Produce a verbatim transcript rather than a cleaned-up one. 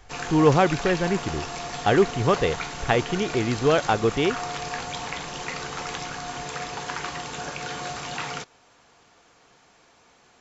চোৰ অহাৰ বিষয়ে জানিছিলোঁ আৰু সিহঁতে ঠাইখিনি এৰি যোৱাৰ আগতেই